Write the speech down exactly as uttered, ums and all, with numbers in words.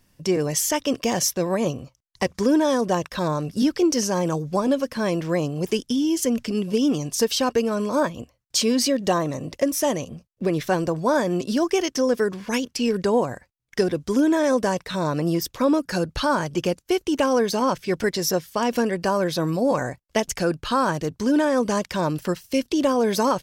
do is second-guess the ring. At Blue Nile dot com, you can design a one-of-a-kind ring with the ease and convenience of shopping online. Choose your diamond and setting. When you find the one, you'll get it delivered right to your door. Go to Blue Nile dot com and use promo code POD to get fifty dollars off your purchase of five hundred dollars or more. That's code POD at Blue Nile dot com for fifty dollars off